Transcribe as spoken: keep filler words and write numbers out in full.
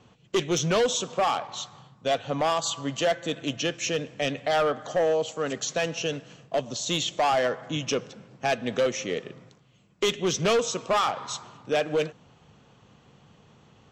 It was no surprise that Hamas rejected Egyptian and Arab calls for an extension of the ceasefire Egypt had negotiated. It was no surprise that when